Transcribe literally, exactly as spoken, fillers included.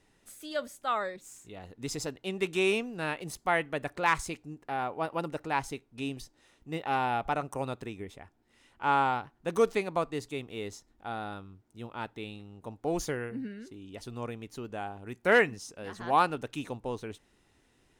Sea of Stars. Yeah, this is an indie game na inspired by the classic, uh, one, one of the classic games, uh, parang Chrono Trigger siya. Uh, the good thing about this game is, um, yung ating composer, mm-hmm. si Yasunori Mitsuda, returns as uh-huh. one of the key composers.